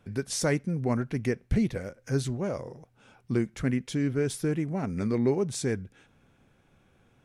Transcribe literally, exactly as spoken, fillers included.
that Satan wanted to get Peter as well. Luke twenty-two, verse thirty-one, and the Lord said,